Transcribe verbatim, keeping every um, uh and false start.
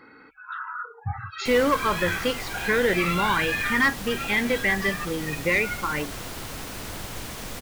Two of the six proto-demoi cannot be independently verified.